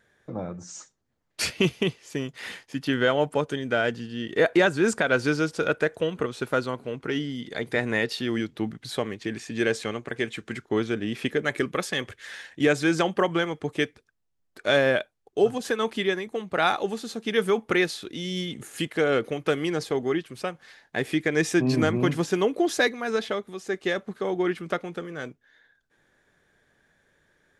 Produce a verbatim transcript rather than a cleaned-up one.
Nada. Sim, sim. Se tiver uma oportunidade de. E, e às vezes, cara, às vezes você até compra, você faz uma compra e a internet, o YouTube, principalmente, eles se direcionam para aquele tipo de coisa ali e fica naquilo para sempre. E às vezes é um problema, porque é, ou você não queria nem comprar, ou você só queria ver o preço e fica, contamina seu algoritmo, sabe? Aí fica nessa dinâmica onde Uhum. você não consegue mais achar o que você quer porque o algoritmo tá contaminado.